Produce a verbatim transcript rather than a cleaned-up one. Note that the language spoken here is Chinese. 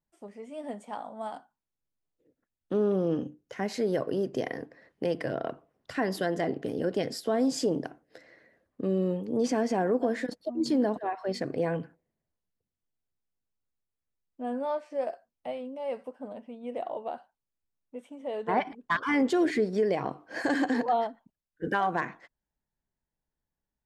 腐蚀性很强嘛。嗯，它是有一点那个碳酸在里边，有点酸性的。嗯，你想想，如果是酸性的嗯，话，会什么样呢？难道是？哎，应该也不可能是医疗吧？这听起来有点哎，答不实案就是医疗，是吗？知道吧？